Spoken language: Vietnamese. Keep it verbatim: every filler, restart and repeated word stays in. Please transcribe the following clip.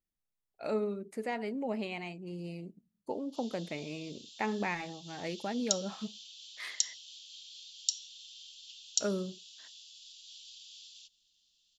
Ừ, thực ra đến mùa hè này thì cũng không cần phải đăng bài hoặc là ấy quá nhiều đâu. Ừ.